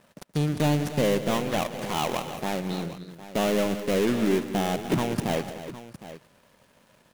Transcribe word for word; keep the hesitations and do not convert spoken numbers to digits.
先將卸妝油搽勻塊面，再用水與髮沖洗